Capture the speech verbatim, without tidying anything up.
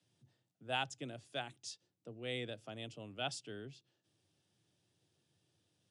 that's going to affect the way that financial investors